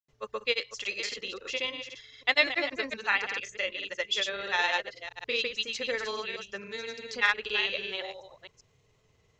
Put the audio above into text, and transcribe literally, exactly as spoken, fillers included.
book it straight to the ocean. And then there's been some scientific studies that show that baby sea turtles use the moon to navigate, and they will